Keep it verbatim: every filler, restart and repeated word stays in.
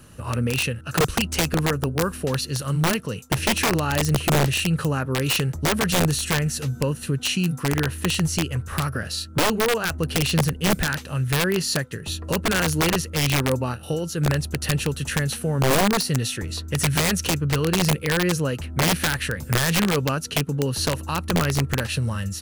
Automation. A complete takeover of the workforce is unlikely. The future lies in human-machine collaboration, leveraging the strengths of both to achieve greater efficiency and progress. Real-world applications and impact on various sectors. OpenAI's latest Azure robot holds immense potential to transform numerous industries. Its advanced capabilities in areas like manufacturing. Imagine robots capable of self-optimizing production lines,